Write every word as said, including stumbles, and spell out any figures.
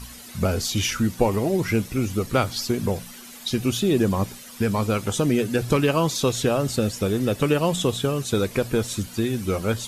ben, si je suis pas gros, j'ai plus de place, tu sais. Bon, c'est aussi élémentaire, élémentaire que ça, mais la tolérance sociale s'est installée. La tolérance sociale, c'est la capacité de respecter